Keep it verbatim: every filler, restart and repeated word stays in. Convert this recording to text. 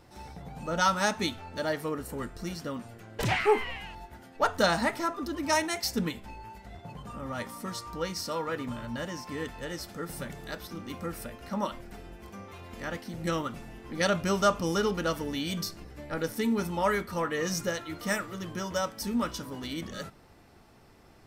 But I'm happy that I voted for it. Please don't... Whew. What the heck happened to the guy next to me? Alright, first place already, man. That is good. That is perfect. Absolutely perfect. Come on. Gotta keep going. We gotta build up a little bit of a lead. Now, the thing with Mario Kart is that you can't really build up too much of a lead.